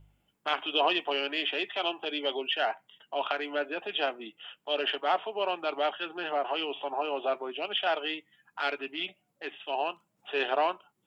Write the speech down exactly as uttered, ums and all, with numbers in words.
محدوده‌های پایانی شهید کلانتری و گلشهر. آخرین وضعیت جوی: بارش برف و باران در برخی از محورهای استان‌های آذربایجان شرقی، اردبیل، اصفهان، تهران،